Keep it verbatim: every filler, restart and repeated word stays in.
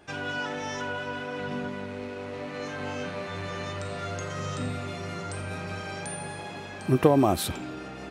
Não tô a massa.